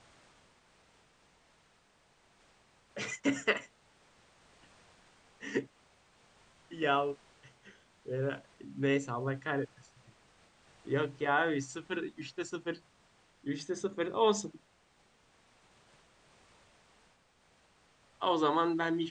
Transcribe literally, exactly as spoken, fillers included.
Ya Vera- neyse Allah kahretmesin. Yok ya abi sıfır üçte sıfır üçte sıfır olsun. O zaman ben bir